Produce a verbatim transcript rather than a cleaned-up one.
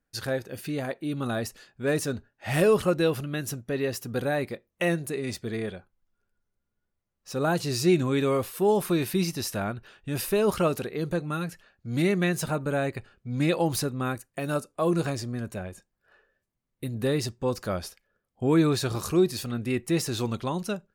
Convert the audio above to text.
Ze geeft en via haar e-maillijst weet ze een heel groot deel van de mensen P D S te bereiken en te inspireren. Ze laat je zien hoe je door vol voor je visie te staan, je een veel grotere impact maakt, meer mensen gaat bereiken, meer omzet maakt en dat ook nog eens in minder tijd. In deze podcast hoor je hoe ze gegroeid is van een diëtiste zonder klanten